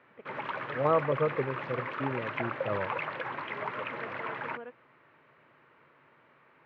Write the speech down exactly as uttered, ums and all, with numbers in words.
وبسطت مشتركين اكيد طبعا.